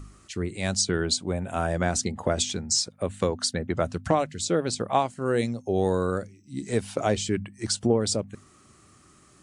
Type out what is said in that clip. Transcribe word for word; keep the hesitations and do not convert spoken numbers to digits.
answers when I am asking questions of folks, maybe about their product or service or offering, or if I should explore something